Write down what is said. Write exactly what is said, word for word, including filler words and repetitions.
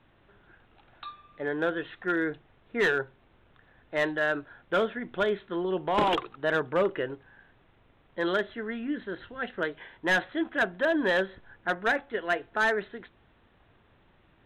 and another screw here, and um, those replace the little balls that are broken and lets you reuse the swash plate. Now, since I've done this, I've racked it like five or six